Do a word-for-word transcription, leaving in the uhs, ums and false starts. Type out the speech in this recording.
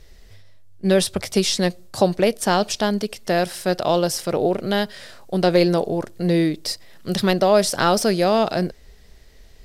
Nurse Practitioner komplett selbstständig dürfen alles verordnen und an welchen Ort nicht. Und ich meine, da ist es auch so, ja, ein